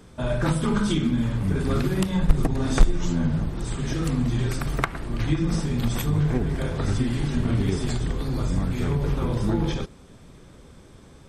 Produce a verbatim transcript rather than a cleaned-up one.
конструктивные предложения, сбалансированные, с учетом интересов бизнеса, инвестиционных привлекательностей и взаимодействия с обществом.